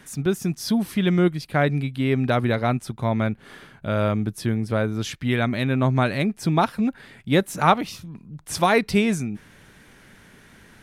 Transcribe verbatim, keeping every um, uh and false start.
Es ist ein bisschen zu viele Möglichkeiten gegeben, da wieder ranzukommen, ähm, beziehungsweise das Spiel am Ende nochmal eng zu machen. Jetzt habe ich zwei Thesen.